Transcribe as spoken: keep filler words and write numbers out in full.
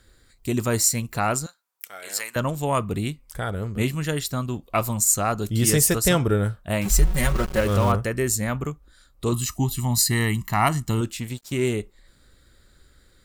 que ele vai ser em casa. Ah, Eles é. ainda não vão abrir. Caramba. Mesmo já estando avançado aqui. Isso em situação... setembro, né? É, em setembro. Até, uhum. Então, até dezembro, todos os cursos vão ser em casa. Então, eu tive que